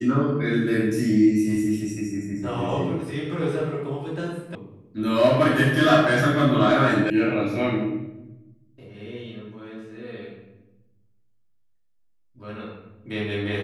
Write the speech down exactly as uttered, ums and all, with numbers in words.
¿no? El de, sí, sí, sí, sí, sí, sí, sí, sí, sí, No, sí. pero sí, pero o sea, pero ¿cómo fue tan... No, porque es que la pesan cuando la van a vender. Tienes razón. Ey, no puede ser. Bueno, bien, bien, bien.